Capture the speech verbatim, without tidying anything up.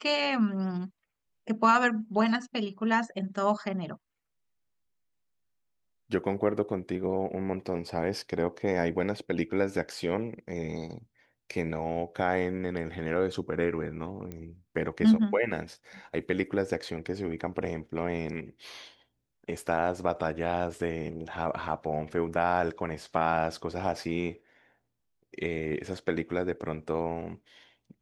que, mm, que pueda haber buenas películas en todo género. Yo concuerdo contigo un montón, ¿sabes? Creo que hay buenas películas de acción eh, que no caen en el género de superhéroes, ¿no? Eh, pero que son Ujú, buenas. Hay películas de acción que se ubican, por ejemplo, en estas batallas del Ja- Japón feudal con espadas, cosas así. Eh, esas películas de pronto